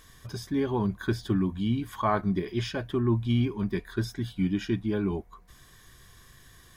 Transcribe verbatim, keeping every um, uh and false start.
Gotteslehre und Christologie, Fragen der Eschatologie und der christlich-jüdische Dialog.